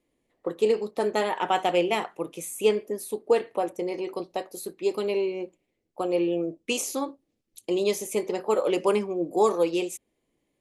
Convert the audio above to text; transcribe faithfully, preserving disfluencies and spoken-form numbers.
¿Por qué les gusta andar a pata pelá? Porque sienten su cuerpo al tener el contacto de su pie con el, con el piso, el niño se siente mejor o le pones un gorro y él